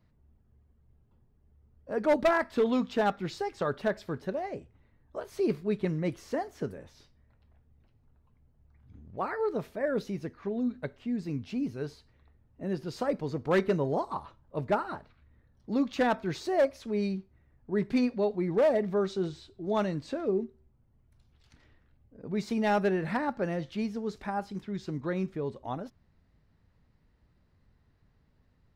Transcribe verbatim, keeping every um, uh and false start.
Uh, go back to Luke chapter six, our text for today. Let's see if we can make sense of this. Why were the Pharisees accusing Jesus and his disciples of breaking the law of God? Luke chapter six, we repeat what we read, verses one and two. We see now that it happened as Jesus was passing through some grain fields on a